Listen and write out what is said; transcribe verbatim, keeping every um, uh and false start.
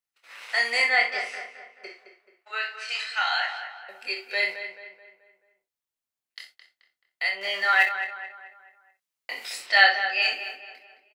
And then I just worked hard, get burnt, and then I and start again,